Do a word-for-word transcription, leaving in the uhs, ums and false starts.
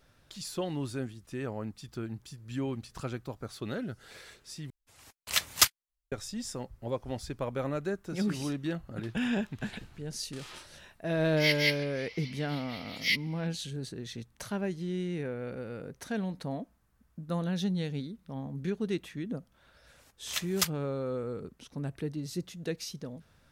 Qui sont nos invités? Alors, une petite, une petite bio, une petite trajectoire personnelle. Si exercice, on va commencer par Bernadette, oui. si vous voulez bien. Allez. Bien sûr. Euh, eh bien, moi, je, j'ai travaillé euh, très longtemps dans l'ingénierie, en bureau d'études, sur euh, ce qu'on appelait des études d'accidents.